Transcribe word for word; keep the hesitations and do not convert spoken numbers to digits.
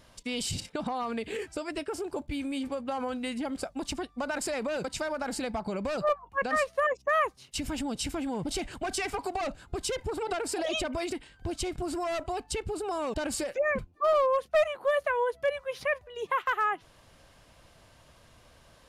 Ești Doamne, să vede că sunt copiii mici, bă, doamne, mă, ce faci? Bă, Darksele, bă, bă, ce faci, bă, Darksele, pe acolo, bă? Dar... Ce faci, mă, ce faci, mă? Bă, ce, mă, ce ai făcut, bă? Bă, ce ai pus, mă, Darksele, aici, bă, ești... Bă, ce ai pus, mă, bă, ce ai pus, mă? Darksele... Bă, o sperii cu ăsta, o sperii cu Sharply,